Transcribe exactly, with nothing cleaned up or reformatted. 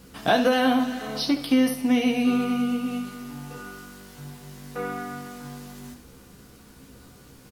And then she kissed me.